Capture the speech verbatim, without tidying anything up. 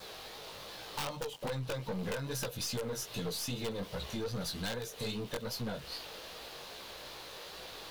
Ambos cuentan con grandes aficiones que los siguen en partidos nacionales e internacionales.